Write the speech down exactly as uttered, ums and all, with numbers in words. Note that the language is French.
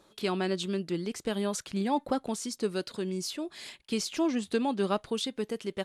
qui est en management de l'expérience client. Quoi consiste votre mission? Question justement de rapprocher peut-être les